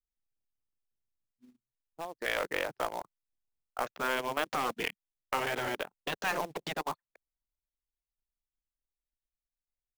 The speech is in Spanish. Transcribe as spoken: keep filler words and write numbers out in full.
Ok, ok, ya estamos. Hasta el momento va bien. A ver, a ver. Esta es un poquito más.